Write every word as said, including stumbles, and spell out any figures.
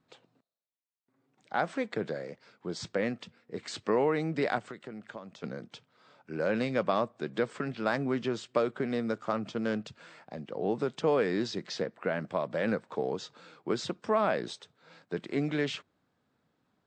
Africa Day was spent exploring the African continent, learning about the different languages spoken in the continent, and all the toys, except Grandpa Ben, of course, were surprised that English